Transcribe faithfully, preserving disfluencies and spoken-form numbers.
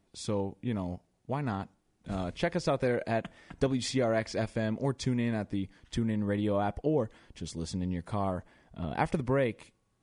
So, you know, why not? Uh, check us out there at W C R X F M or tune in at the TuneIn Radio app or just listen in your car. Uh, after the break,